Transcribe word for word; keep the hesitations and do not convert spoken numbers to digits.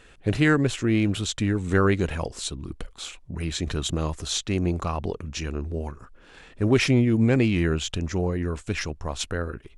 And here, Mister Eames was dear very good health, said Lupex, raising to his mouth a steaming goblet of gin and water, and wishing you many years to enjoy your official prosperity.